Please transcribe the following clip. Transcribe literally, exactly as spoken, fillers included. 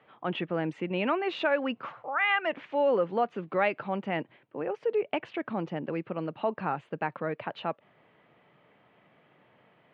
on Triple M Sydney. And on this show, we cram it full of lots of great content, but we also do extra content that we put on the podcast, The Back Row Catch Up.